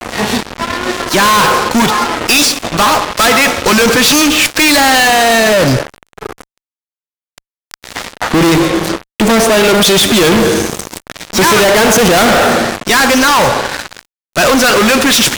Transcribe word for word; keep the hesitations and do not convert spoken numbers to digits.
Ja, gut. Ich war bei den Olympischen Spielen. Rudi, du warst bei den Olympischen Spielen? Bist ja. du dir ganz sicher? Ja, genau. Bei unseren Olympischen Spielen